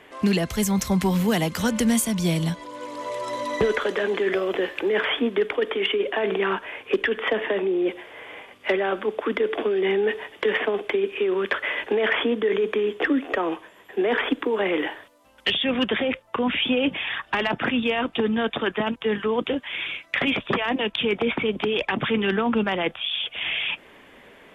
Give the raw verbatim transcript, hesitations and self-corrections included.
Nous la présenterons pour vous à la grotte de Massabielle. Notre-Dame de Lourdes, merci de protéger Alia et toute sa famille. Elle a beaucoup de problèmes de santé et autres. Merci de l'aider tout le temps. Merci pour elle. Je voudrais confier à la prière de Notre-Dame de Lourdes, Christiane, qui est décédée après une longue maladie.